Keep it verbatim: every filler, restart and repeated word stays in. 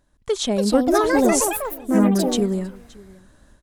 The chamber, the chamber. murmured Julia.